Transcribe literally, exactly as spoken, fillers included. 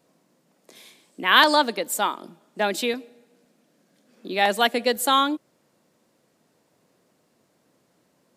Now, I love a good song, don't you? You guys like a good song?